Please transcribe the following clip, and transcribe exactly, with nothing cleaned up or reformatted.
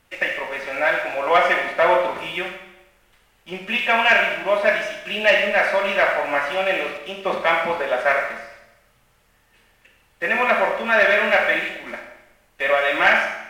y profesional, como lo hace Gustavo Trujillo, implica una rigurosa disciplina y una sólida formación en los distintos campos de las artes. Tenemos la fortuna de ver una película, pero además